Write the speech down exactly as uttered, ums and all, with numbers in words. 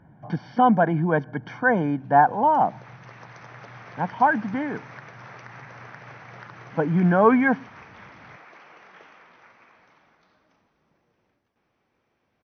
to somebody who has betrayed that love. That's hard to do. But you know your